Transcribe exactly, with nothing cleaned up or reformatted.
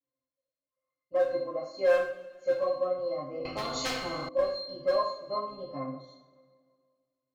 La tripulación se componía de once juncos y dos dominicanos.